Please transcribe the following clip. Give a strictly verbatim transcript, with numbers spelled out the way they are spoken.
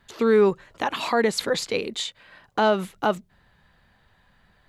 through that hardest first stage of of